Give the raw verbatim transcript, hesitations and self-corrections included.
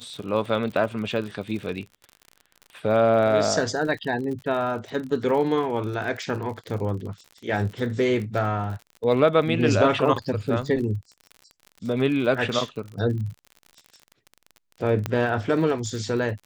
اللي هو فاهم، انت عارف المشاهد الخفيفة دي. ف لسه اسالك، يعني انت تحب دراما ولا اكشن اكتر، ولا يعني تحب ايه يبقى والله بميل بالنسبه لك للاكشن اكتر اكتر، في فاهم. الفيلم؟ بميل للاكشن اكشن. اكتر. حلو. طيب، افلام ولا مسلسلات؟